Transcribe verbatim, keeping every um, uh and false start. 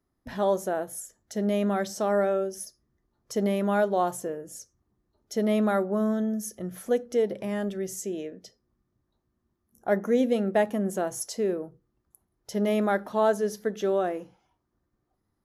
compels us to name our sorrows, to name our losses, to name our wounds inflicted and received. Our grieving beckons us, too, to name our causes for joy.